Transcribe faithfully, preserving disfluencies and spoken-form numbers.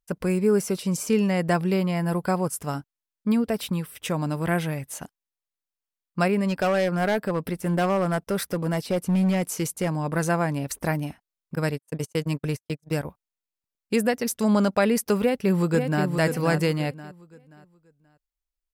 появилось очень сильное давление на руководство, не уточнив, в чем оно выражается. Марина Николаевна Ракова претендовала на то, чтобы начать менять систему образования в стране, говорит собеседник, близкий к Сберу. Издательству-монополисту вряд ли выгодно вряд ли отдать выгодно, владение. Выгодно, выгодно.